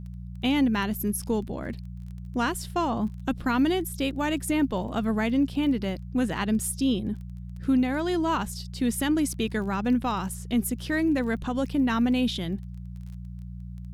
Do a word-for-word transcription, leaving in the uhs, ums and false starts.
and Madison School Board. Last fall, a prominent statewide example of a write-in candidate was Adam Steen, who narrowly lost to Assembly Speaker Robin Vos in securing the Republican nomination.